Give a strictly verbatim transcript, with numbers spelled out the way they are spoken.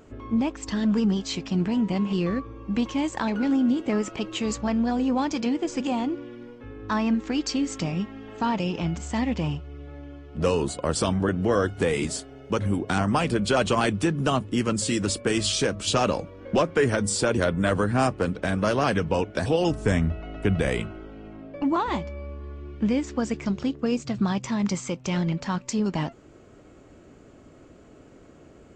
Next time we meet you can bring them here, because I really need those pictures. When will you want to do this again? I am free Tuesday, Friday and Saturday. Those are some weird work days, but who am I to judge? I did not even see the spaceship shuttle. What they had said had never happened and I lied about the whole thing. Good day. What? This was a complete waste of my time to sit down and talk to you about.